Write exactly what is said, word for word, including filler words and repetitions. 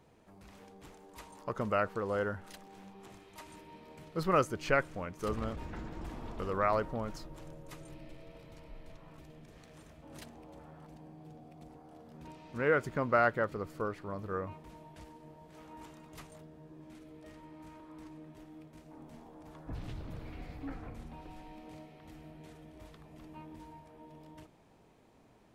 I'll come back for it later. This one has the checkpoints, doesn't it? Or the rally points. Maybe I have to come back after the first run through.